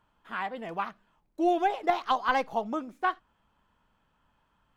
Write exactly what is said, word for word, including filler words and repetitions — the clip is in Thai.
หายไปไหนวะกูไม่ได้เอาอะไรของมึงซะ